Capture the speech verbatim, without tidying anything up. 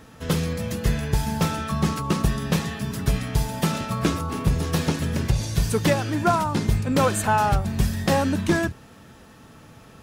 Don't get me wrong, I know it's hard, and the good